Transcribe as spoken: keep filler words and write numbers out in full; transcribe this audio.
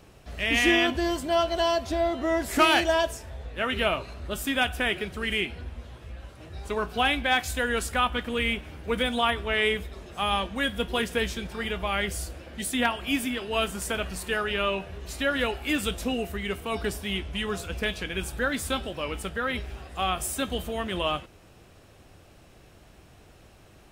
And cut. There we go. Let's see that take in three D. So we're playing back stereoscopically within Lightwave uh, with the PlayStation three device. You see how easy it was to set up the stereo. Stereo is a tool for you to focus the viewer's attention. It is very simple, though. It's a very uh, simple formula.